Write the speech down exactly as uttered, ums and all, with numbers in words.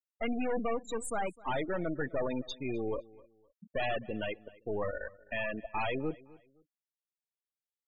And we were both just like... I remember going to bed the night before, and I would